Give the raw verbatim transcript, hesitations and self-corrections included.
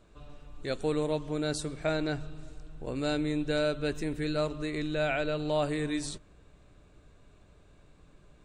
يقول ربنا سبحانه: وما من دابة في الأرض إلا على الله رزقها